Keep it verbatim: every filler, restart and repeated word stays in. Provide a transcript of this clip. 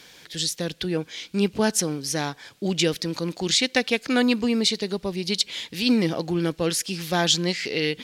którzy startują, nie płacą za udział w tym konkursie, tak jak, no nie bójmy się tego powiedzieć, w innych ogólnopolskich, ważnych,